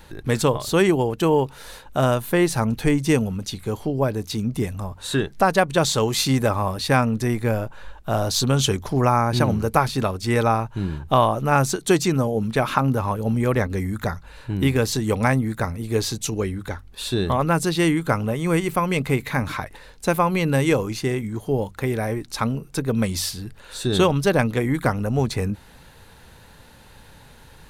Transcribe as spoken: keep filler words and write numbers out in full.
没错，所以我就呃非常推荐我们几个户外的景点哈、哦，是大家比较熟悉的哈、哦，像这个呃石门水库啦，像我们的大溪老街啦，嗯哦、呃，那是最近呢我们叫夯的哈，我们有两个渔港、嗯，一个是永安渔港，一个是竹围渔港，是哦，那这些渔港呢，因为一方面可以看海，再方面呢又有一些渔获可以来尝这个美食，是，所以我们这两个渔港呢目前。